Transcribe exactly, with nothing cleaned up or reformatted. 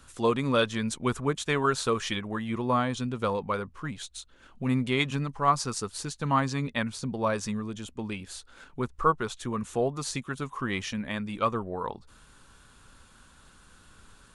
Floating legends with which they were associated were utilized and developed by the priests when engaged in the process of systemizing and symbolizing religious beliefs, with purpose to unfold the secrets of creation and the other world.